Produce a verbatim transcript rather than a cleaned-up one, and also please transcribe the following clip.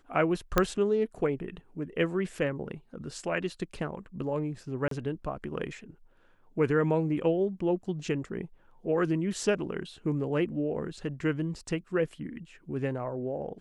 I was personally acquainted with every family of the slightest account belonging to the resident population, whether among the old local gentry or the new settlers whom the late wars had driven to take refuge within our walls.